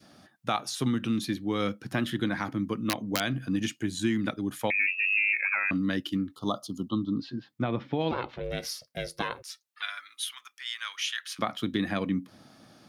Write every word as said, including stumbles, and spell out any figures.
that some redundancies were potentially going to happen, but not when, and they just presumed that they would fall on making collective redundancies. Now, the fallout from this is that um, some of the P and O ships have actually been held in